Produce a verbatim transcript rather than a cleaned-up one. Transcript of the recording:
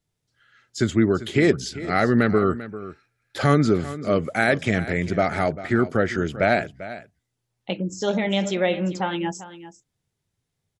since we were since kids. We were kids. I remember, I remember tons of, tons of, of ad of campaigns ad about how about peer how pressure, peer is, pressure bad. is bad. I can still hear Nancy Reagan telling us, telling us